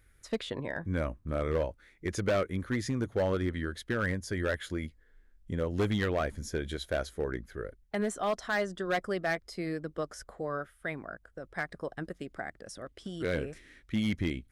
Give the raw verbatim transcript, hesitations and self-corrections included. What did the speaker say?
It's fiction here. No, not at all. It's about increasing the quality of your experience so you're actually, you know, living your life instead of just fast-forwarding through it. And this all ties directly back to the book's core framework, the practical empathy practice, or P E P. Right. P E P.